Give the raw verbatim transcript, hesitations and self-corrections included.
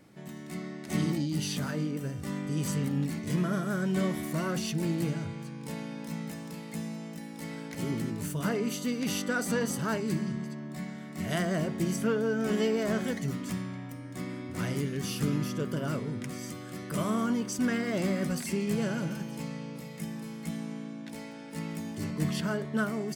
Die Scheibe, die sind immer noch verschmiert. Du freust dich, dass es heut ein bisschen leere tut, weil schon da draus gar nichts mehr passiert. Du guckst halt aus